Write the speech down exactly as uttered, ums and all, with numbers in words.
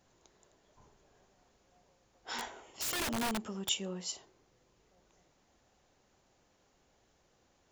все равно не получилось